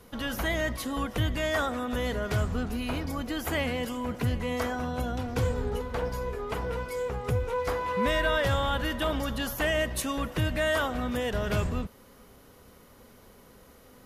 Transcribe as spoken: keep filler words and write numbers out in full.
मुझसे छूट गया मेरा रब भी मुझसे रूठ गया, मेरा यार जो मुझसे छूट गया मेरा रब